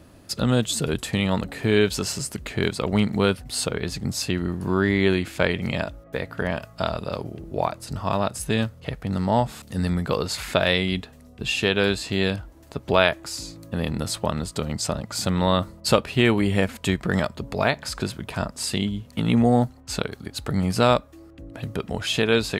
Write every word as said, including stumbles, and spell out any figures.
image. So turning on the curves, this is the curves I went with. So as you can see, we're really fading out background, uh, the whites and highlights there, capping them off. And then we got this fade, the shadows here, the blacks, and then this one is doing something similar. So up here we have to bring up the blacks because we can't see anymore. So let's bring these up, a bit more shadows so